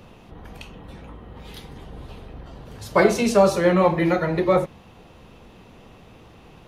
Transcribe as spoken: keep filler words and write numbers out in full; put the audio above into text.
spicy sauce வேணும் அப்படின்னா கண்டிப்பா